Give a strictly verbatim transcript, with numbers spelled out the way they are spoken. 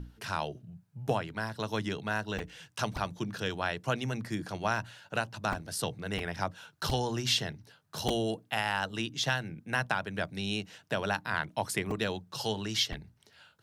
ข่าวบ่อยมากแล้วก็เยอะมากเลยทำความคุ้นเคยไว้เพราะนี่มันคือคำว่ารัฐบาลผสมนั่นเองนะครับ coalition coalition หน้าตาเป็นแบบนี้แต่เวลาอ่านออกเสียงเร็ว coalition